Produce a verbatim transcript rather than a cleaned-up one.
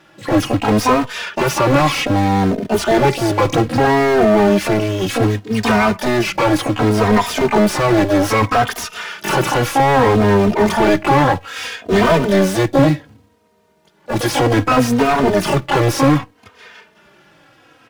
un truc comme ça, là ça marche, mais parce que les mecs ils se battent au point, ou ils font, ils font du karaté, je sais pas, des trucs comme des arts martiaux comme ça, il y a des impacts très très forts euh, entre les corps, et là avec des épées, on était sur des passes d'armes, des trucs comme ça,